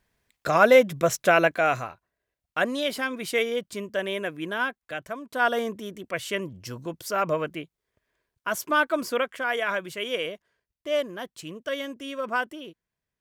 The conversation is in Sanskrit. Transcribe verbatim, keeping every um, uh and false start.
कालेज् बस्चालकाः अन्येषां विषये चिन्तनेन विना कथं चालयन्ति इति पश्यन् जुगुप्सा भवति। अस्माकं सुरक्षायाः विषये ते न चिन्तयन्ति इव भाति।